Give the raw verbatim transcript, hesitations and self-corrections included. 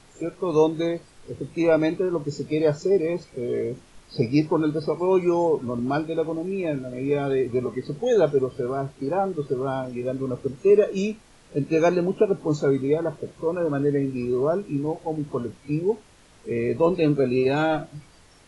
¿cierto? Donde efectivamente lo que se quiere hacer es eh, seguir con el desarrollo normal de la economía en la medida de, de lo que se pueda, pero se va estirando, se va llegando a una frontera, y entregarle mucha responsabilidad a las personas de manera individual y no como un colectivo, eh, donde en realidad